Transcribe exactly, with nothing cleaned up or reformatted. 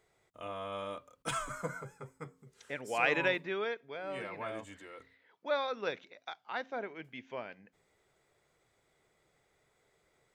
Uh, and why so, did I do it? Well, yeah, you why know. did you do it? Well, look, I, I thought it would be fun.